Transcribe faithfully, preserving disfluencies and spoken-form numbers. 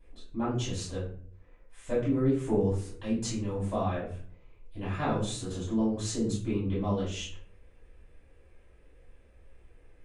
Manchester, February fourth, eighteen oh five, in a house that has long since been demolished.